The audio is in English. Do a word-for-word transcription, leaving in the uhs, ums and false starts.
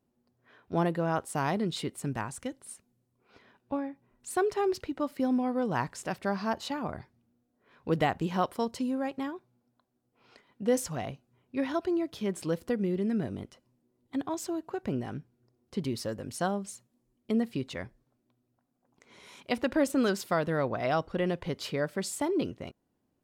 Want to go outside and shoot some baskets? Or sometimes people feel more relaxed after a hot shower. Would that be helpful to you right now? This way, you're helping your kids lift their mood in the moment and also equipping them to do so themselves in the future. If the person lives farther away, I'll put in a pitch here for sending things.